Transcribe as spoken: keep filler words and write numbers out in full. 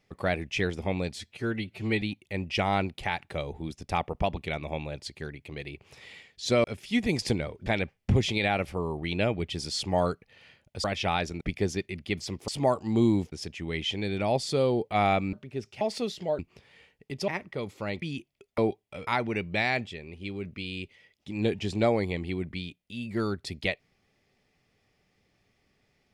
Democrat who chairs the Homeland Security Committee, and John Katko, who's the top Republican on the Homeland Security Committee. So a few things to note, kind of pushing it out of her arena, which is a smart, a fresh eyes, and because it, it gives some smart move to the situation. And it also, um, because also smart, it's Katko, Frank. So I would imagine he would be, just knowing him, he would be eager to get